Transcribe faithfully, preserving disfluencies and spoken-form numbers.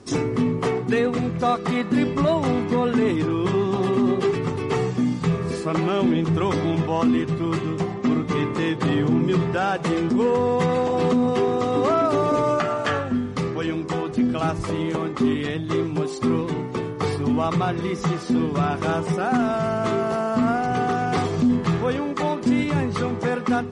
Deu um toque, driblou o goleiro. Só não entrou com bola e tudo, porque teve humildade em gol. Foi um gol de classe onde ele mostrou sua malícia e sua raça. Foi um gol de anjo, um verdadeiro.